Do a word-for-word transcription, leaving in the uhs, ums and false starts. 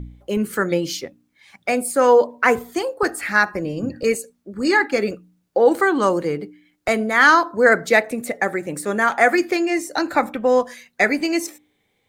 information. And so I think what's happening is we are getting overloaded, and now we're objecting to everything. So now everything is uncomfortable. Everything is